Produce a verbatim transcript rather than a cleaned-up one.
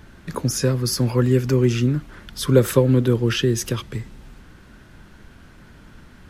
Il conserve son relief d'origine, sous la forme de rochers escarpés.